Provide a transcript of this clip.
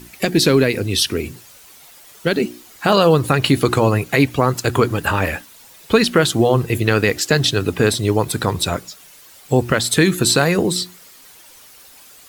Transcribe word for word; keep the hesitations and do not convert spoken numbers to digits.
episode eight on your screen. Ready? Hello and thank you for calling A-Plant Equipment Hire. Please press one if you know the extension of the person you want to contact, or press two for sales,